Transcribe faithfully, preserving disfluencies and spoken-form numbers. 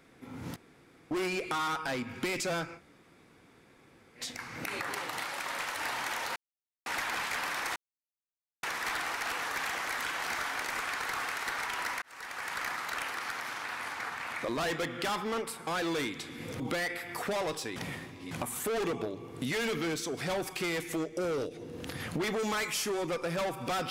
We are a better... The Labor government I lead will back quality, affordable, universal health care for all. We will make sure that the health budget